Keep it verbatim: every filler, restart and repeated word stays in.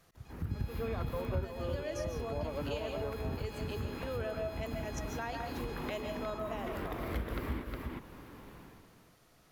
The nearest working airport is in Europe and has flight to and from Paris.